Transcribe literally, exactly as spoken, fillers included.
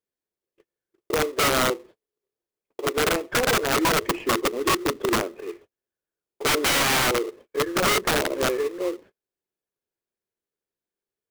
Quando, quando arrancare una via che sia come dei culturati, quando il mondo eh, non,